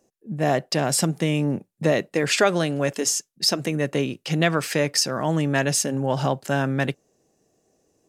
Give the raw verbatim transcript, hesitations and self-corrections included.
that uh, something that they're struggling with is something that they can never fix, or only medicine will help them. Medic-